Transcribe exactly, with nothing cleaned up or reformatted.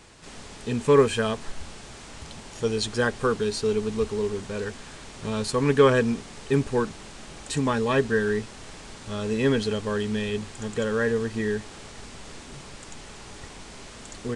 in Photoshop for this exact purpose so that it would look a little bit better. Uh, so I'm going to go ahead and import to my library uh, the image that I've already made. I've got it right over here.